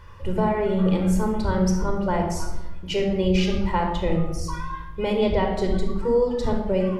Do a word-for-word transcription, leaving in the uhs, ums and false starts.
to varying and sometimes complex germination patterns, many adapted to cool temperate